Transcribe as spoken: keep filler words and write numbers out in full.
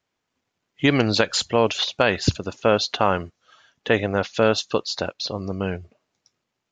Humans explored space for the first time, taking their first footsteps on the Moon.